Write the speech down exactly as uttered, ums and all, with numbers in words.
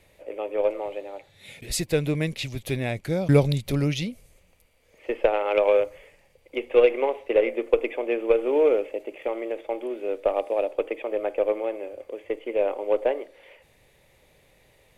et l'environnement en général. C'est un domaine qui vous tenait à cœur, l'ornithologie ? C'est ça. Alors, euh, historiquement, c'était la Ligue de protection des oiseaux. Ça a été créé en mille neuf cent douze euh, par rapport à la protection des macaremoines aux Sept-Îles en Bretagne.